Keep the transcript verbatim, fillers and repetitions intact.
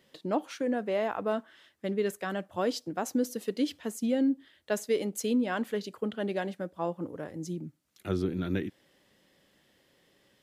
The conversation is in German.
Noch schöner wäre aber, wenn wir das gar nicht bräuchten. Was müsste für dich passieren, dass wir in zehn Jahren vielleicht die Grundrente gar nicht mehr brauchen oder in sieben? Also in einer